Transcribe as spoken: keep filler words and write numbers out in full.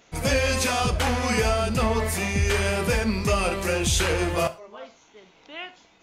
Dhe gjabuja noci edhe mbar preshe